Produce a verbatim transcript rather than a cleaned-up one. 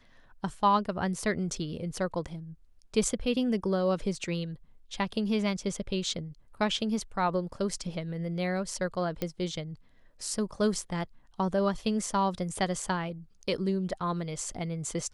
A fog of uncertainty encircled him, dissipating the glow of his dream, checking his anticipation, crushing his problem close to him in the narrow circle of his vision, so close that, although a thing solved and set aside, it loomed ominous and insistent.